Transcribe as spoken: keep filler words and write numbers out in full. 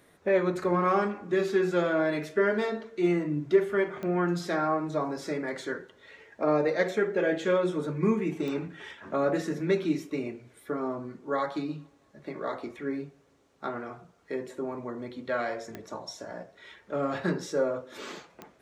Hey, what's going on? This is uh, an experiment in different horn sounds on the same excerpt. Uh, the excerpt that I chose was a movie theme. Uh, this is Mickey's theme from Rocky, I think Rocky three. I don't know. It's the one where Mickey dies and it's all sad. Uh, so